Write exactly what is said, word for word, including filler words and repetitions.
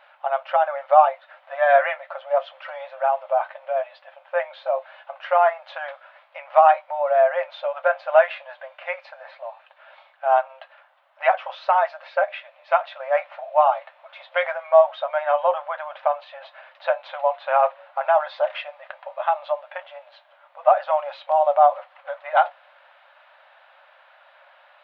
and I'm trying to invite the air in because we have some trees around the back and various different things, so I'm trying to invite more air in, so the ventilation has been key to this loft. And the actual size of the section is actually eight foot wide, which is bigger than most. I mean, a lot of widowwood fanciers tend to want to have a narrow section, they can put their hands on the pigeons, but that is only a small amount of, of the